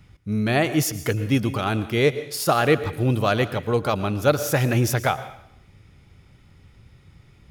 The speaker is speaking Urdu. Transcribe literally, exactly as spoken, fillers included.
میں اس گندی دکان کے سارے پھپھوند والے کپڑوں کا منظر سہہ نہیں سکا۔